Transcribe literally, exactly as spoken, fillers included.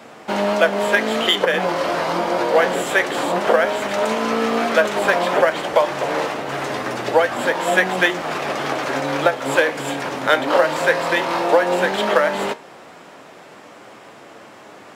Left six, keep in. Right six, crest. Left six, crest bump. Right six, sixty. Left six, and crest sixty. Right six, crest.